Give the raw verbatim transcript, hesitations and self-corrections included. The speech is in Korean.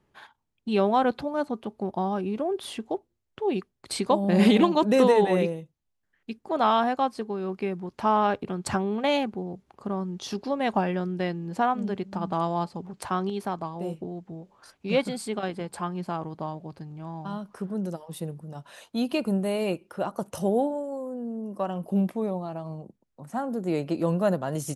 이 영화를 통해서 조금, 아, 이런 직업도 있, 직업? 네, 이런 어, 것도 있, 네네네. 있구나 해가지고 여기에 뭐 다 이런 장례 뭐 그런 죽음에 관련된 사람들이 다 음, 나와서 뭐 장의사 네. 나오고 뭐 유해진 씨가 이제 장의사로 나오거든요. 아, 그분도 나오시는구나. 이게 근데 그 아까 더운 거랑 공포 영화랑 사람들도 이게 연관을 많이